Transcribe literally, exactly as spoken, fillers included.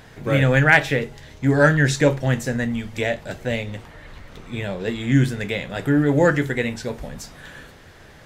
Right. You know, in Ratchet, you earn your skill points and then you get a thing, you know, that you use in the game. Like, we reward you for getting skill points.